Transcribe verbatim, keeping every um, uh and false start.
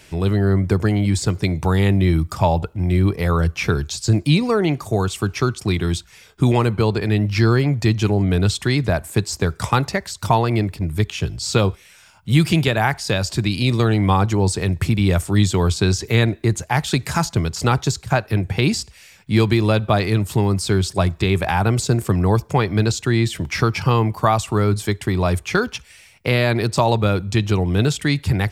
In the living room, they're bringing you something brand new called New Era Church. It's an e-learning course for church leaders who want to build an enduring digital ministry that fits their context, calling, and convictions. So you can get access to the e-learning modules and P D F resources, and it's actually custom. It's not just cut and paste. You'll be led by influencers like Dave Adamson from North Point Ministries, from Church Home, Crossroads, Victory Life Church. And it's all about digital ministry, connecting